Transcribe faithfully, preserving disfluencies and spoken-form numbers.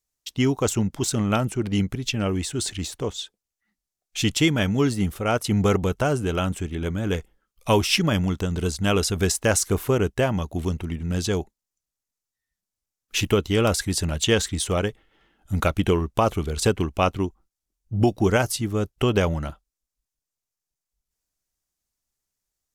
Știu că sunt pus în lanțuri din pricina lui Iisus Hristos. Și cei mai mulți din frați, îmbărbătați de lanțurile mele, au și mai multă îndrăzneală să vestească fără teamă cuvântul lui Dumnezeu. Și tot el a scris în aceea scrisoare, în capitolul patru, versetul patru, bucurați-vă totdeauna.